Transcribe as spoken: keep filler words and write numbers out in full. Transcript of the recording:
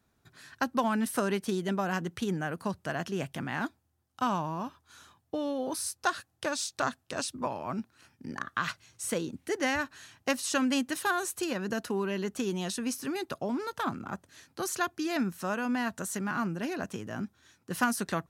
Att barnen förr i tiden bara hade pinnar och kottar att leka med? Ja. Åh, stackars, stackars barn. Nej, säg inte det. Eftersom det inte fanns tv, datorer eller tidningar så visste de ju inte om något annat. De slapp jämföra och mäta sig med andra hela tiden. Det fanns såklart